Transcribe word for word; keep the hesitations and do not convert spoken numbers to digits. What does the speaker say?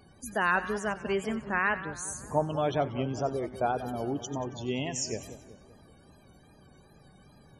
Os dados apresentados. Como nós já havíamos alertado na última audiência,